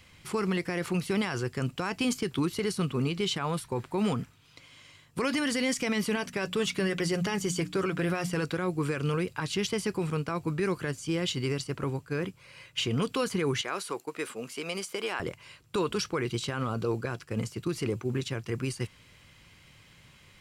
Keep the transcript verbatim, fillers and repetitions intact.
formele care funcționează când toate instituțiile sunt unite și au un scop comun. Volodymyr Zelensky a menționat că atunci când reprezentanții sectorului privat se alăturau guvernului, aceștia se confruntau cu birocrația și diverse provocări și nu toți reușeau să ocupe funcții ministeriale. Totuși, politicianul a adăugat că în instituțiile publice ar trebui să